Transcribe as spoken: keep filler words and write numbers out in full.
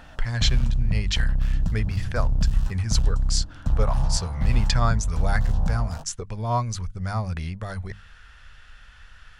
impassioned nature may be felt in his works, but also many times the lack of balance that belongs with the malady by which